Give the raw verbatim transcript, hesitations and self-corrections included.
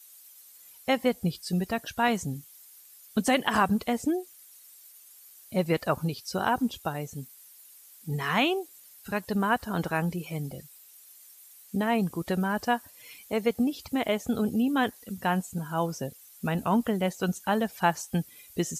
Er wird nicht zu Mittag speisen. Und sein Abendessen? Er wird auch nicht zu Abend speisen. Nein? Fragte Martha und rang die Hände. Nein, gute Martha, er wird nicht mehr essen und niemand im ganzen Hause. Mein Onkel lässt uns alle fasten, bis es